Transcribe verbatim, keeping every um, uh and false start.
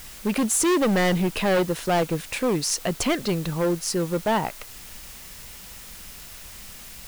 We could see the man who carried the flag of truce attempting to hold Silver back.